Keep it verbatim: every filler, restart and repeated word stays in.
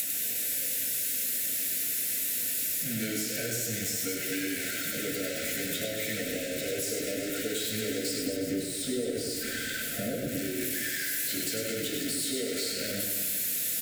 This essence that, we, that I've been talking about, also another question here was about the source, uh, the, to tap into the source. And